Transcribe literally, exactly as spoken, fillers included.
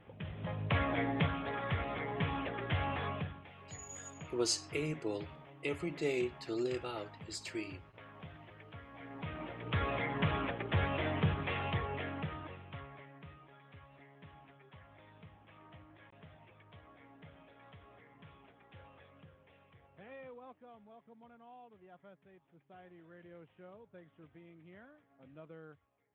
He was able every day to live out his dream. Welcome, welcome one and all to the F S H Society Radio Show. Thanks for being here. Another